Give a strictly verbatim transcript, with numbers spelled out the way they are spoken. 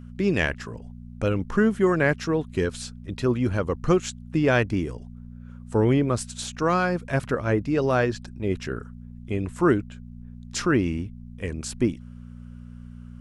Be natural, but improve your natural gifts until you have approached the ideal. For we must strive after idealized nature in fruit, tree, and speech.